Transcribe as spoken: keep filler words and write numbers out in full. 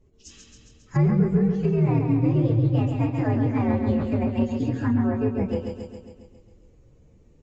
حالا بزرگ شده در کنار یکی درصد عالی قرار گرفته و تشکیل خانواده داده.